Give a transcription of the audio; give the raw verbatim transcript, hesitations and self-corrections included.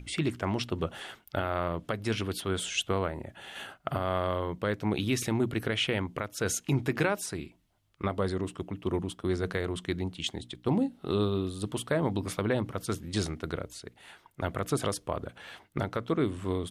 усилий к тому, чтобы поддерживать свое существование. Поэтому если мы прекращаем процесс интеграции на базе русской культуры, русского языка и русской идентичности, то мы запускаем и благословляем процесс дезинтеграции, процесс распада, который в